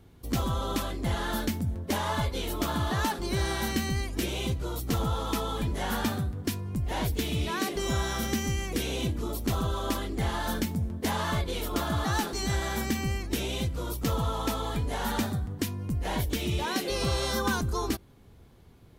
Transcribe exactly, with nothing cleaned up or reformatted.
Konda, daddy wangu, nikukonda, daddy wangu, nikukonda, daddy wangu, nikukonda, daddy wangu.